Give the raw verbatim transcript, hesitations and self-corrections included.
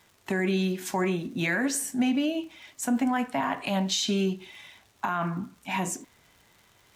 thirty, forty years, maybe, something like that. And she um, has